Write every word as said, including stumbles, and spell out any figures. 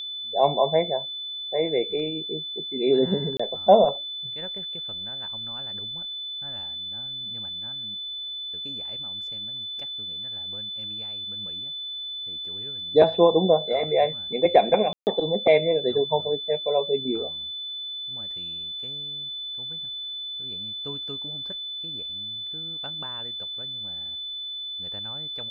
ông ông thấy sao, thấy về cái cái, cái suy nghĩ của Lê Ninh là có khớp không? Cái đó cái cái phần đó là ông nói là đúng á, nó là nó nhưng mà nó từ cái giải mà ông xem nó chắc tôi nghĩ nó là bên en bê a bên Mỹ á, thì chủ yếu là những yeah, sure, đúng rồi, en bê a rồi. Những cái trận rất là hot tôi mới xem chứ thì tôi không có xem follow tôi nhiều. Ừ. Đúng rồi, thì cái tôi không biết đâu, cái dạng như tôi tôi cũng không thích cái dạng cứ bắn ba liên tục đó, nhưng mà người ta nói trong